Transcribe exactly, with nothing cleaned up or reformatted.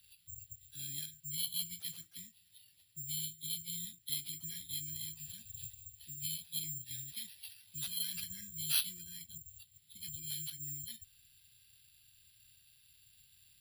या B E भी कह सकते हैं, बी ई भी है, एक लिखना है, ए मैंने एक होता है, बी ई हो गया। ओके, दूसरा लाइन सेगमेंट बी सी हो जाएगा। ठीक है, दो लाइन सेगमेंट हो गए।